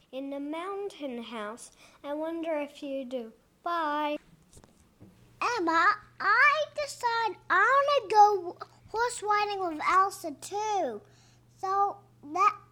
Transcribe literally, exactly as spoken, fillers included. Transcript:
in a mountain house. I wonder if you do. Bye. Emma, I decided I want to go horse riding with Elsa too. So that